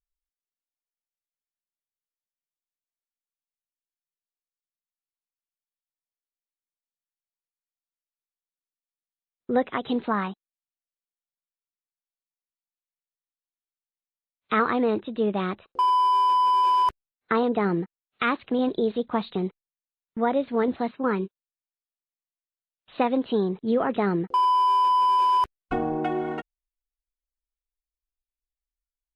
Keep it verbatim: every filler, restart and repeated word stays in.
Look, I can fly. Ow, I meant to do that. I am dumb. Ask me an easy question. What is one plus one? seventeen. You are dumb.